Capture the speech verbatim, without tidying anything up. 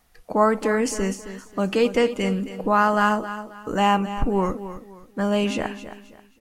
Quarters is located in Kuala Lumpur, Malaysia.